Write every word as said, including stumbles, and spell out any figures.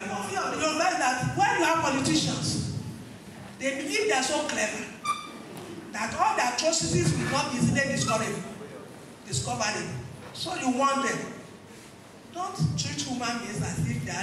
You realize that when you have politicians, they believe they are so clever that all the atrocities will not easily discoverable. discoverable. So you want them. Don't treat human beings as if they are